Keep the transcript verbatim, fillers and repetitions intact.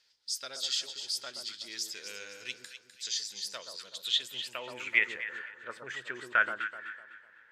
Staracie się ustalić, gdzie jest e, Rick, co się z nim stało. To znaczy, co się z nim stało, już wiecie. Teraz musicie ustalić,